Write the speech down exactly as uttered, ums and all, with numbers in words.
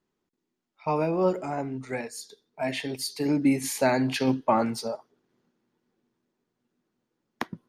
However I am dressed, I shall still be Sancho Panza.